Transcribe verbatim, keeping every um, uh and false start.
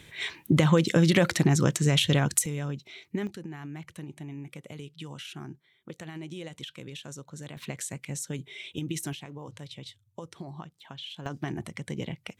De hogy, hogy rögtön ez volt az első reakciója, hogy nem tudnám megtanítani neked elég gyorsan, vagy talán egy élet is kevés azokhoz a reflexekhez, hogy én biztonságban ott hagyhass, otthon hagyhassalak benneteket a gyerekkel.